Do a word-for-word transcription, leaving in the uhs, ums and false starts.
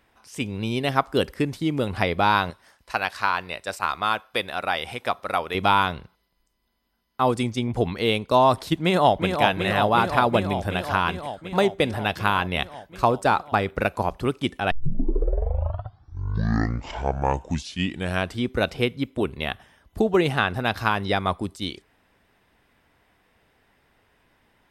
สิ่งนี้นะครับเกิดขึ้นที่เมืองไทยบ้างธนาคารเนี่ยจะสามารถเป็นอะไรให้กับเราได้บ้างเอาจริงๆผมเองก็คิดไม่ออกเหมือนกันนะฮะว่าถ้าวันหนึ่งธนาคารไม่เป็นธนาคารเนี่ยเขาจะไปประกอบธุรกิจอะไรเมืองคามากุชินะฮะที่ประเทศญี่ปุ่นเนี่ยผู้บริหารธนาคารยามากุจิ